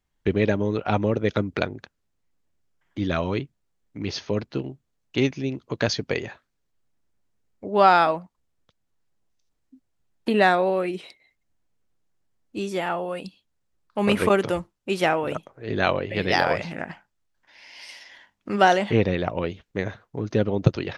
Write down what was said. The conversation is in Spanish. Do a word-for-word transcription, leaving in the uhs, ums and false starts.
Primer amor, amor de Gangplank. Y la hoy, Miss Fortune, Caitlyn o Casiopeia. Wow. Y la hoy. Y ya hoy. O mi Correcto. Fortune. Y ya No, hoy. y la hoy, Y era y la ya hoy. hoy. la- Vale. Era y la hoy. Venga, última pregunta tuya.